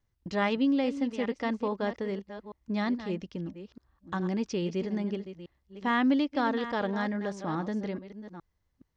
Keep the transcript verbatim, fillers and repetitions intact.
Driving licence എടുക്കാൻ പോകാത്തതിൽ ഞാൻ ഖേദിക്കുന്നു. അങ്ങനെ ചെയ്തിരുന്നെങ്കിൽ ഫാമിലി കാറിൽ കറങ്ങാനുള്ള സ്വാതന്ത്ര്യം